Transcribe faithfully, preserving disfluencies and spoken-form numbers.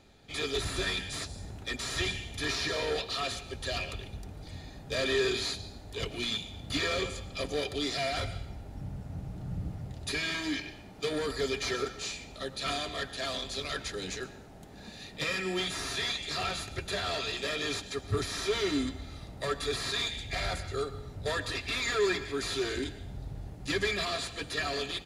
to the saints and seek to show hospitality. That is, that we give of what we have to the work of the church, our time, our talents, and our treasure. And we seek hospitality, that is to pursue or to seek after or to eagerly pursue giving hospitality